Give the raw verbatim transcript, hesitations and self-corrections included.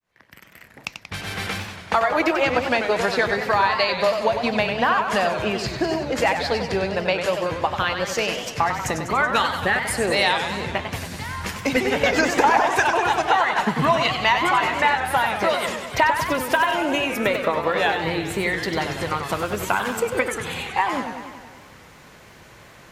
All right, we do ambush makeovers here every Friday, but what you may not know is who is actually doing the makeover behind the scenes. Arsene Gorgon, that's who. Yeah. It's a stylist that moves the story. Brilliant, mad scientist. Mad scientist. Brilliant. Tasked with styling these makeovers, yeah. and he's here to let us in on some of his styling secrets. Um,